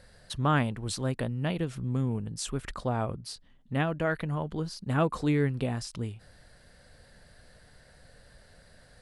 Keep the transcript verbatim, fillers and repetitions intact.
His mind was like a night of moon and swift clouds, now dark and hopeless, now clear and ghastly.